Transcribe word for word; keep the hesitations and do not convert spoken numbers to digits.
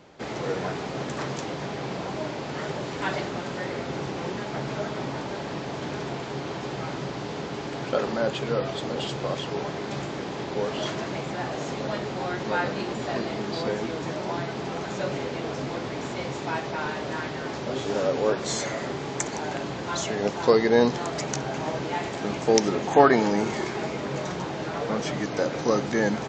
Try to match it up as much as possible, of course. Okay, so that was two one four, five eight seven, four zero zero one. Associated was four three six, five five nine nine. Let's see how that works. So you're going to plug it in and fold it accordingly once you get that plugged in.